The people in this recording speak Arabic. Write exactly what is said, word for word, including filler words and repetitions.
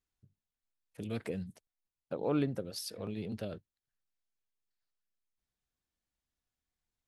في الباك اند. طب قول لي انت، بس قول لي انت.